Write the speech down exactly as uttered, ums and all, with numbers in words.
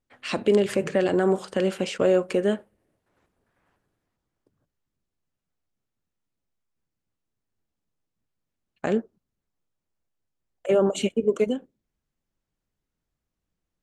حابين الفكرة لأنها مختلفة شوية وكده. حلو. أيوة مشاهير وكده.